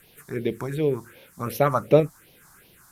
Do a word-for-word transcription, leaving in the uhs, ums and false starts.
Depois eu gostava tanto.